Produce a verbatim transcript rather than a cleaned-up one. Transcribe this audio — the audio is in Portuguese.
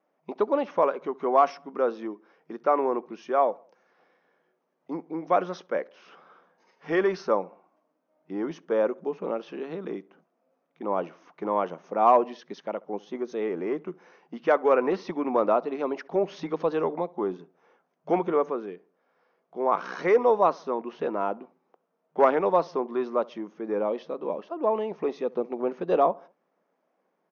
Então, quando a gente fala que eu, que eu acho que o Brasil está num ano crucial, em, em vários aspectos. Reeleição. Eu espero que o Bolsonaro seja reeleito. Que não haja, que não haja fraudes, que esse cara consiga ser reeleito e que agora, nesse segundo mandato, ele realmente consiga fazer alguma coisa. Como que ele vai fazer? Com a renovação do Senado, com a renovação do Legislativo Federal e Estadual. O estadual nem influencia tanto no governo federal,